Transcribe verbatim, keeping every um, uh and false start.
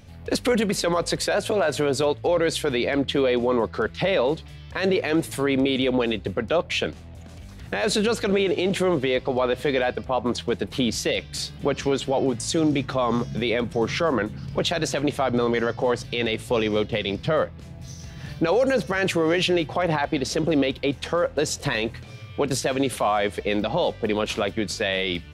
This proved to be somewhat successful. As a result, orders for the M two A one were curtailed, and the M three Medium went into production. Now, this was just going to be an interim vehicle while they figured out the problems with the T six, which was what would soon become the M four Sherman, which had a seventy-five millimeter, of course, in a fully rotating turret. Now, Ordnance Branch were originally quite happy to simply make a turretless tank with the seventy-five in the hull, pretty much like you'd say